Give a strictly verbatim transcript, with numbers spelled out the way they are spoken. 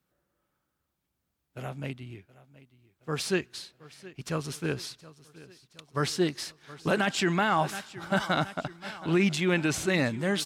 that I've made to you. Verse six, he tells us this. Verse six, let not your mouth lead you into sin. There's